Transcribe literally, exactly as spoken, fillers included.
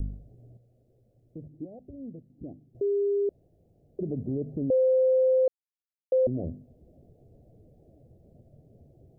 It's dropping the check. Bit of a glitch in more.